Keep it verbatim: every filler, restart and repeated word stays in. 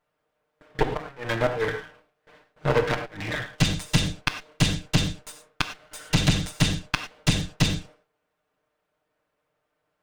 in another, another pattern here.